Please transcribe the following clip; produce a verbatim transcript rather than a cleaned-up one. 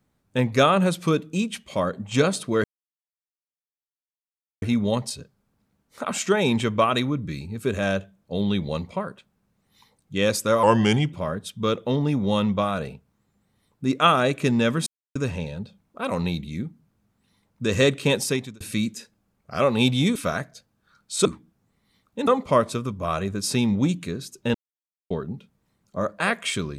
And God has put each part just where He wants it. How strange a body would be if it had only one part. Yes, there are many parts, but only one body. The eye can never say to the hand, I don't need you. The head can't say to the feet, I don't need you, in fact. So, in some parts of the body that seem weakest and important are actually